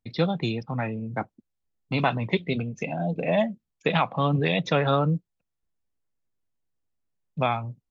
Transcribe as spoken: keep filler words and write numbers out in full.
Ngày trước á thì sau này gặp mấy bạn mình thích thì mình sẽ dễ dễ học hơn, dễ chơi hơn. Vâng.